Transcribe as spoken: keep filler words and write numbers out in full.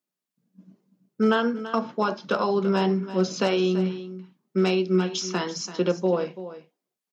None of what the old man was saying made much sense to the boy.